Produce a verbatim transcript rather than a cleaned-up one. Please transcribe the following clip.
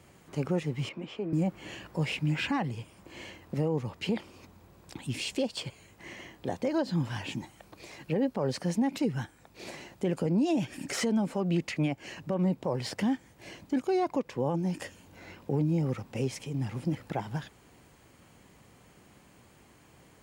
Tego, żebyśmy się nie ośmieszali w Europie i w świecie. Dlatego są ważne, żeby Polska znaczyła. Tylko nie ksenofobicznie, bo my Polska, tylko jako członek Unii Europejskiej na równych prawach.